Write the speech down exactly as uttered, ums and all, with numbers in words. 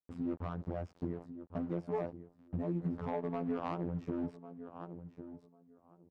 your podcast too. And guess what? Now you can call them on your auto insurance.